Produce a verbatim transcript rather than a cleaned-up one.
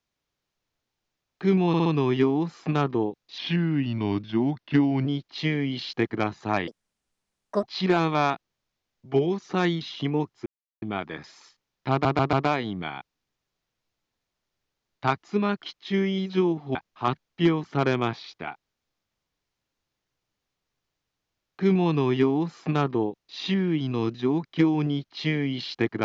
雲の様子など周囲の状況に注意してください。こちらは防災下妻です。ただだだだいま竜巻注意情報が発表されました。雲の様子など周囲の状況に注意してください。